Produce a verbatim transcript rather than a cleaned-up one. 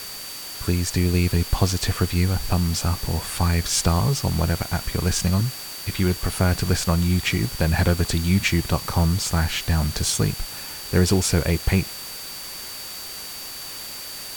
Please do leave a positive review, a thumbs up or five stars on whatever app you're listening on. If you would prefer to listen on YouTube, then head over to youtube.com slash down to sleep. There is also a pa-